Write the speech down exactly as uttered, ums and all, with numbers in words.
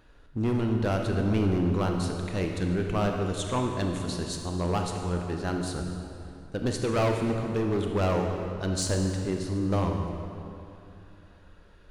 Newman darted a meaning glance at Kate and replied with a strong emphasis on the last word of his answer, that Mister Ralph Nickleby was well and sent his love.